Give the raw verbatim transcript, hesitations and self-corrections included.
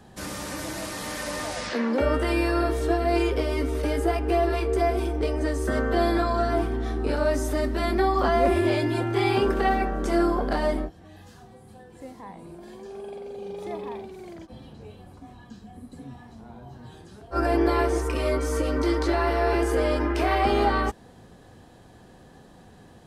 I know that you're afraid, it feels like every day things are slipping away, you're slipping away, and you think back to it. Say hi. Say hi. Organized can't seem to dry your eyes in chaos.